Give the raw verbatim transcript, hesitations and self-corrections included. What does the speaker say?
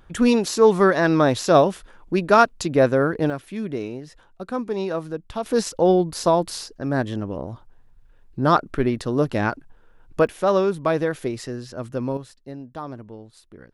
Between Silver and myself, we got together in a few days a company of the toughest old salts imaginable. Not pretty to look at, but fellows by their faces of the most indomitable spirit.